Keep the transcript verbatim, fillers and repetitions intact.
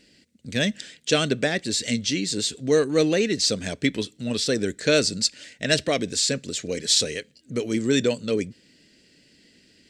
Okay, John the Baptist and Jesus were related somehow. People want to say they're cousins, and that's probably the simplest way to say it, but we really don't know